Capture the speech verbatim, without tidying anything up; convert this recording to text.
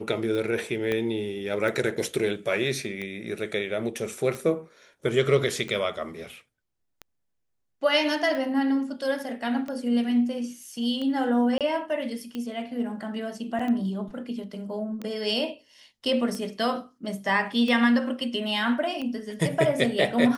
un cambio de régimen y habrá que reconstruir el país y, y requerirá mucho esfuerzo, pero yo creo que sí que va a cambiar. Bueno, tal vez no en un futuro cercano, posiblemente sí, no lo vea, pero yo sí quisiera que hubiera un cambio así para mi hijo, porque yo tengo un bebé que, por cierto, me está aquí llamando porque tiene hambre, entonces te parecería como